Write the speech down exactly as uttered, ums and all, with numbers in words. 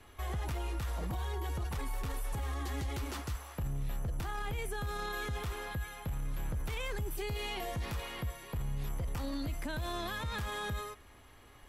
Having a wonderful Christmas time. The party's on, the feeling's here that only comes